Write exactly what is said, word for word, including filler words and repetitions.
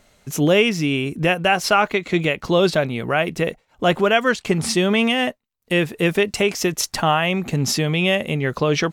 it's lazy, that, that socket could get closed on you, right? To, like whatever's consuming it, if if it takes its time consuming it in your closure